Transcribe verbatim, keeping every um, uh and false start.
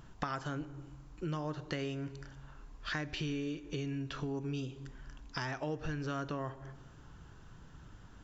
but not being happy into me. I opened the door.